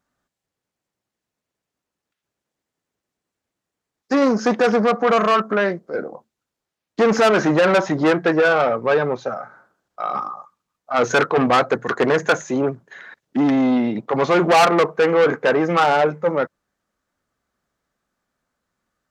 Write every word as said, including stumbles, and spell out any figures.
Sí, sí, casi fue puro roleplay, pero quién sabe si ya en la siguiente ya vayamos a, a, a hacer combate, porque en esta sí. Y como soy Warlock, tengo el carisma alto, me